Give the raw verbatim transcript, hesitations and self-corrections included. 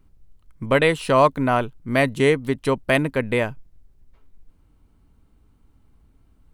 ਬੜੇ ਸ਼ੌਕ ਨਾਲ ਮੈਂ ਜੇਬ ਵਿਚੋਂ ਪੈਨ ਕੱਢਿਆ.